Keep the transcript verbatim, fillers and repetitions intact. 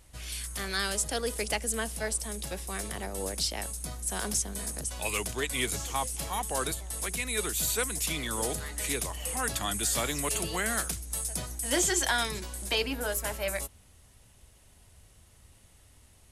And I was totally freaked out because it's my first time to perform at our award show. So I'm so nervous. Although Brittany is a top pop artist, like any other seventeen-year-old, she has a hard time deciding what to wear. This is um, Baby Blue is my favorite.